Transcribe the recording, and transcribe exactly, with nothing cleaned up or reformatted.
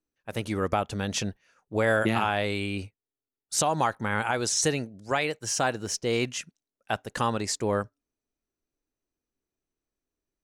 I think you were about to mention, where yeah. I saw Marc Maron. I was sitting right at the side of the stage at the Comedy Store.